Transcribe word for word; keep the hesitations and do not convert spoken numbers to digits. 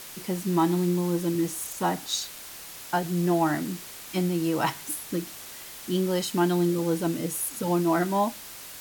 because monolingualism is such a norm in the U S. Like English monolingualism is so normal